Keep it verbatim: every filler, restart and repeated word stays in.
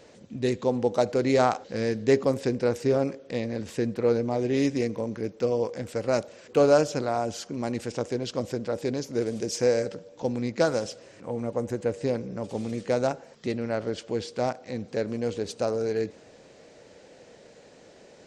de convocatoria eh, de concentración en el centro de Madrid y en concreto en Ferraz. Todas las manifestaciones, concentraciones deben de ser comunicadas. O una concentración no comunicada tiene una respuesta en términos de Estado de Derecho.